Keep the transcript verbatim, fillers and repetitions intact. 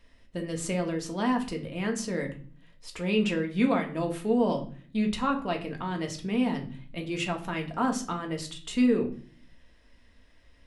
Then the sailors laughed and answered, "Stranger, you are no fool. You talk like an honest man, and you shall find us honest too."